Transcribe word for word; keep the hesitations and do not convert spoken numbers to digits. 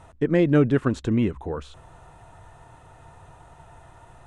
It made no difference to me, of course.